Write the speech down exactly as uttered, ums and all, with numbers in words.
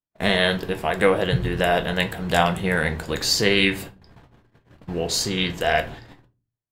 And if I go ahead and do that and then come down here and click save, we'll see that